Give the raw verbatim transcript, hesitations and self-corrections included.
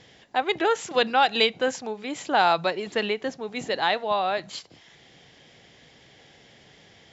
I mean those were not latest movies lah but it's the latest movies that I watched